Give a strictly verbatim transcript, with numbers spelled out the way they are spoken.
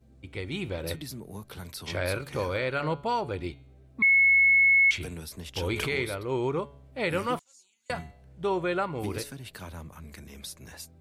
che vivere. Certo, erano poveri, poiché la loro era una famiglia dove l'amore